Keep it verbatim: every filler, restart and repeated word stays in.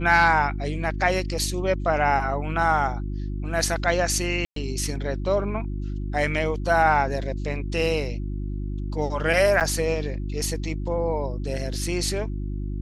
una, hay una calle que sube para una, una de esas calles así sin retorno. A mí me gusta de repente correr, hacer ese tipo de ejercicio